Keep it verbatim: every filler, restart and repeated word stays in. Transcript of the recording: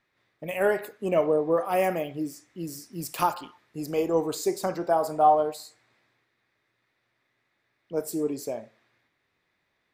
And Eric, you know, we're, we're IMing, he's, he's, he's cocky. He's made over six hundred thousand dollars. Let's see what he's saying.